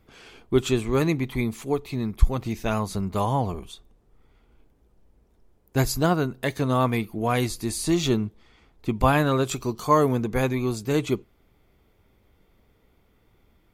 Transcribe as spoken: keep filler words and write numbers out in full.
which is running between fourteen thousand dollars and twenty thousand dollars. That's not an economic wise decision to buy an electrical car, and when the battery goes dead, you